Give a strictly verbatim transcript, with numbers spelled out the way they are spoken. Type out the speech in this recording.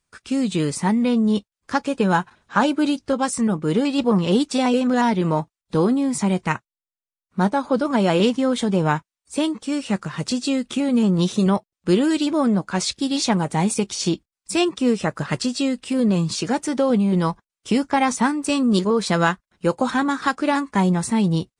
きゅうじゅうさんねんにかけてはハイブリッドバスのブルーリボン エイチアイエムアール も導入された。また保土ヶ谷営業所ではせんきゅうひゃくはちじゅうきゅうねんに日野ブルーリボンの貸切車が在籍し、せんきゅうひゃくはちじゅうきゅうねんしがつ導入のきゅうからさんぜんにごうしゃは横浜博覧会の際に